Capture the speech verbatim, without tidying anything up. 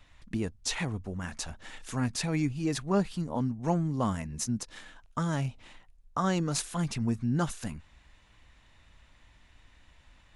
be a terrible matter, for I tell you he is working on wrong lines, and I, I must fight him with nothing.